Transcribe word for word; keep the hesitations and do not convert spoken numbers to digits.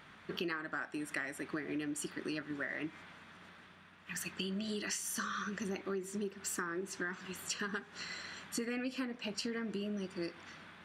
freaking out about these guys like wearing them secretly everywhere, and I was like, they need a song, because I always make up songs for all my stuff. So then we kind of pictured them being like a